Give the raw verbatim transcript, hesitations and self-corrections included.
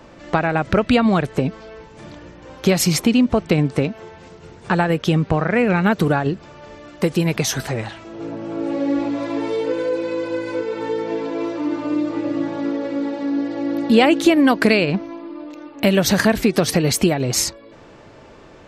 para la propia muerte que asistir impotente a la de quien por regla natural te tiene que suceder. Y hay quien no cree en los ejércitos celestiales.